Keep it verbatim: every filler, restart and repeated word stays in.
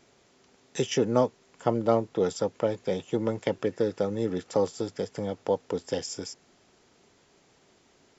IT should not come down to A surprise that human capital is the only resource that Singapore possesses